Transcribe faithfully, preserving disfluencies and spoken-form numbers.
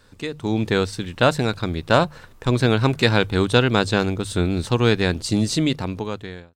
도움되었으리라 생각합니다. 평생을 함께할 배우자를 맞이하는 것은 서로에 대한 진심이 담보가 되어야